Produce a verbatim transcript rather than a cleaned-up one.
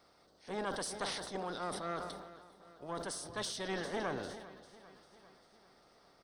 حين تستحكم الآفات وتستشري العلل